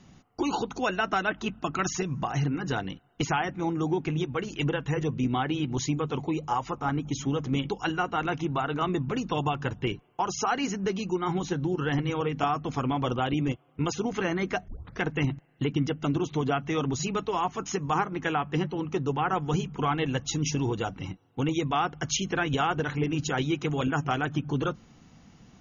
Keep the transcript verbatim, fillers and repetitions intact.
कोई खुद को अल्लाह ताला की पकड़ से बाहर न जाने। इस आयत में उन लोगों के लिए बड़ी इबरत है जो बीमारी, मुसीबत और कोई आफत आने की सूरत में तो अल्लाह ताला की बारगाह में बड़ी तौबा करते और सारी जिंदगी गुनाहों से दूर रहने और इताअत और फरमाबरदारी में मसरूफ रहने का करते हैं, लेकिन जब तंदुरुस्त हो जाते और मुसीबत और आफत से बाहर निकल आते हैं तो उनके दोबारा वही पुराने लक्षण शुरू हो जाते हैं। उन्हें ये बात अच्छी तरह याद रख लेनी चाहिए कि वो अल्लाह ताला की कुदरत